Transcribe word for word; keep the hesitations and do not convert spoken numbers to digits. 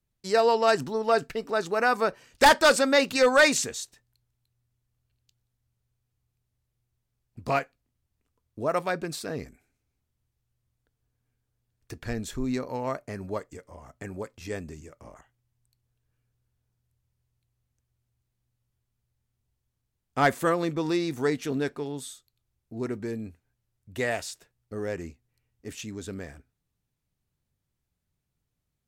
yellow lights, blue lights, pink lights, whatever, that doesn't make you a racist. But what have I been saying? Depends who you are and what you are and what gender you are. I firmly believe Rachel Nichols would have been gassed already if she was a man.